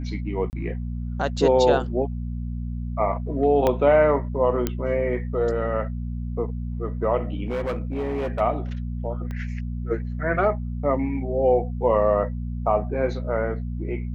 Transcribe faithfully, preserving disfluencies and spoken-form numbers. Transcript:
की होती है। अच्छा तो अच्छा वो हाँ वो होता है और उसमें प्योर घी में बनती है ये दाल, और इसमें ना हम वो डालते हैं एक